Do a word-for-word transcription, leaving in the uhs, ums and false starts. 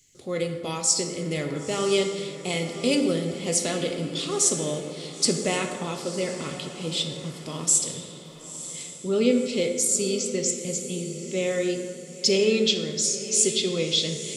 supporting Boston in their rebellion, and England has found it impossible to back off of their occupation of Boston. William Pitt sees this as a very dangerous situation